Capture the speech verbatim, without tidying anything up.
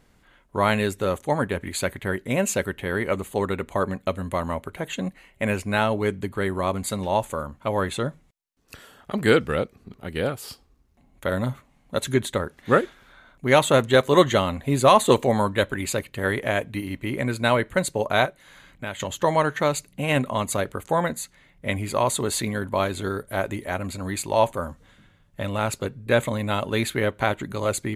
Ryan is the former Deputy Secretary and Secretary of the Florida Department of Environmental Protection and is now with the Gray Robinson Law Firm. How are you, sir? I'm good, Brett, I guess. Fair enough. That's a good start. Right. We also have Jeff Littlejohn. He's also a former Deputy Secretary at D E P and is now a principal at National Stormwater Trust and On-Site Performance, and he's also a senior advisor at the Adams and Reese Law Firm. And last but definitely not least, we have Patrick Gillespie.